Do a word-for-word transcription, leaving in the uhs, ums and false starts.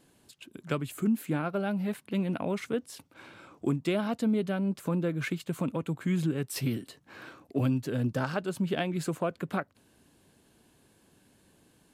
glaube ich, fünf Jahre lang Häftling in Auschwitz. Und der hatte mir dann von der Geschichte von Otto Küsel erzählt. Und äh, da hat es mich eigentlich sofort gepackt.